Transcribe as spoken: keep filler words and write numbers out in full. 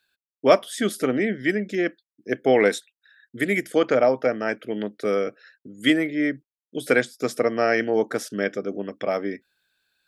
Когато си отстрани, винаги е, е по-лесно. Винаги твоята работа е най-трудната. Винаги от срещата страна е имала късмета да го направи.